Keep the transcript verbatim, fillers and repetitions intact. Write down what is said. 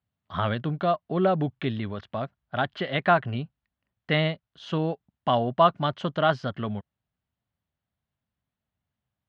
हांवें तुमकां ओला बूक केल्ली वचपाक, रातचे एकाक न्ही? तें, सो, पावोवपाक मातसो त्रास जातलो म्हूण.